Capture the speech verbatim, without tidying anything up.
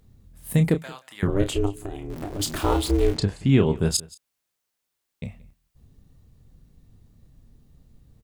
Think about the original thing that was causing you to feel this